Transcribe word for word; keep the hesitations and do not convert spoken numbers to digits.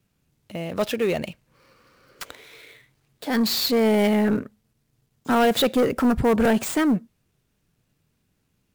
Eh, vad tror du, Jenny? Kanske, ja, jag försöker komma på bra exempel.